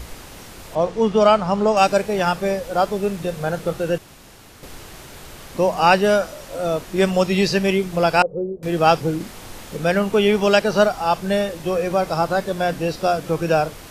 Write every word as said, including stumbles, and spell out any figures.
और उस दौरान हम लोग आकर के यहाँ पे रातों दिन मेहनत करते थे। तो आज पीएम मोदी जी से मेरी मुलाकात हुई, मेरी बात हुई, तो मैंने उनको ये भी बोला कि सर आपने जो एक बार कहा था कि मैं देश का चौकीदार